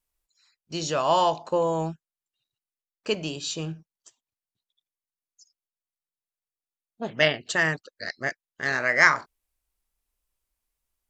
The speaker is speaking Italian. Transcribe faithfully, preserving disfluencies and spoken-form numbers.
di gioco. Che dici? Eh beh, certo, eh, beh, è una ragazza.